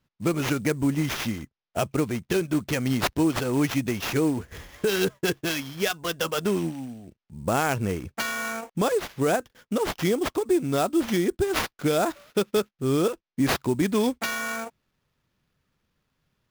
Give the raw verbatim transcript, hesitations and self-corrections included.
Vamos jogar boliche. Aproveitando que a minha esposa hoje deixou... Yabadabadu! Barney. Mas, Fred, nós tínhamos combinado de ir pescar. Scooby-Doo.